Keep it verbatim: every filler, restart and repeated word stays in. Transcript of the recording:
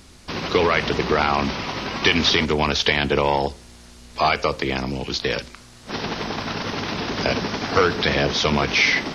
Go right to the ground. Didn't seem to want to stand at all. I thought the animal was dead. That hurt to have so much